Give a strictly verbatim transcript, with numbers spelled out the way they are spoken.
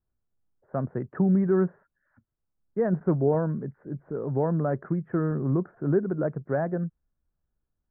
some say two meters. Yeah, and it's a worm. It's it's a worm-like creature who looks a little bit like a dragon.